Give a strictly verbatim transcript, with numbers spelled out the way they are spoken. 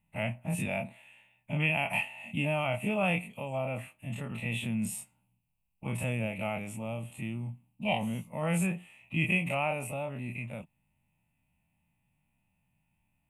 Okay, I see that. I mean, I, you know, I feel like a lot of interpretations would tell you that God is love too. Yes. Or, or is it, do you think God is love, or do you think that